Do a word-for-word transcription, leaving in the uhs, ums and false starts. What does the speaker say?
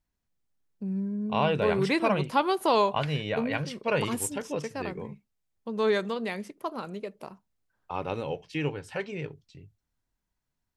아, 음, 나 너 요리는 양식파랑 이- 못하면서 아니 야, 음, 양식파랑 얘기 못 맛은 할 것 진짜 같은데 이거. 잘하네. 어, 너, 넌 양식파는 아니겠다. 아, 나는 억지로 그냥 살기 위해 먹지.